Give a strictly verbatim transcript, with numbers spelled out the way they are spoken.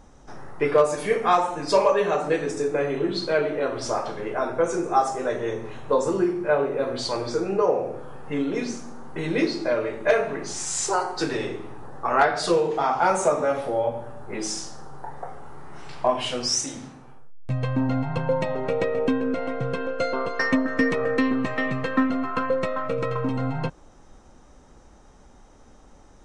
Because if you ask, if somebody has made a statement, he leaves early every Saturday, and the person is asking again, does he leave early every Sunday? He said, no, he leaves, he leaves early every Saturday. All right, so our answer therefore is option C.